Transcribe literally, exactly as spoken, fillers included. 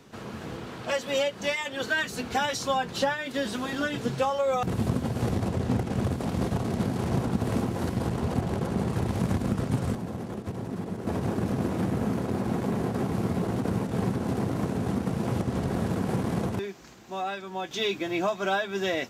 As we head down, you'll notice the coastline changes and we leave the Dollarite. My, over my jig, and he hovered over there.